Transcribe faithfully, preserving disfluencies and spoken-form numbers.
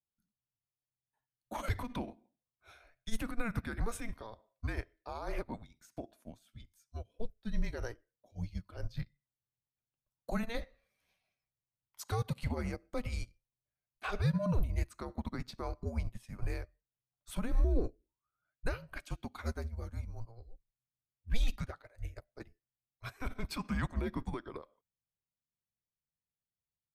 こういうことを言いたくなるときありませんかね。I have a weak spot for sweets. もう本当に目がない。こういう感じ。これね、使うときはやっぱり食べ物にね、使うことが一番多いんですよね。それも、なんかちょっと体に悪いもの、ウィークだからね、やっぱり。ちょっと良くないことだから。